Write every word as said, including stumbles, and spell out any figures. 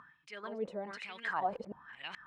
Dylan returned to tell Kyle.